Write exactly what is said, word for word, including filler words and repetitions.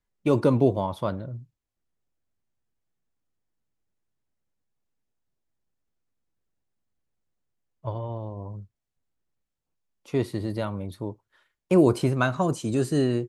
又更不划算了。哦，确实是这样，没错。诶，我其实蛮好奇，就是